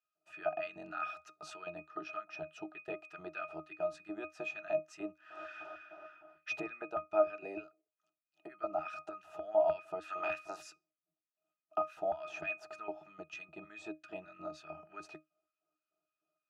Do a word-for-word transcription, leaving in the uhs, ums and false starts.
für eine Nacht so einen Kühlschrank schön zugedeckt, damit einfach die ganzen Gewürze schön einziehen. Stelle mir dann parallel über Nacht einen Fond auf, also meistens ein Fond aus Schweinsknochen mit schön Gemüse drinnen, also Wurzel,